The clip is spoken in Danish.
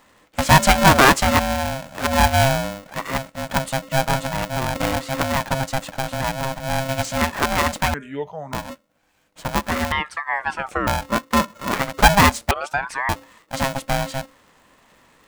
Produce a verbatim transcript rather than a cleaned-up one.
Så jeg tænkte mig bare til at de jordkroner. Så nu bliver jeg helt til at hvis jeg får